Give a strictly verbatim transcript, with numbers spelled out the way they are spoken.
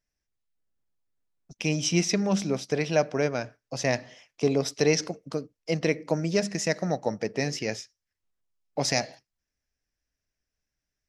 Que hiciésemos los tres la prueba. O sea, que los tres, co- co- entre comillas, que sea como competencias. O sea,